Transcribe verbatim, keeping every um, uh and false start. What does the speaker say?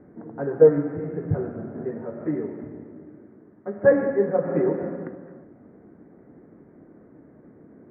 and a very deep intelligence in her field. I say in her field